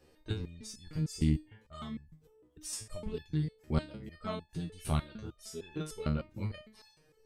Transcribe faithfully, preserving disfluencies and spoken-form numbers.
That means you can see um, it's completely random. You can't define it. It's, it's random. Okay.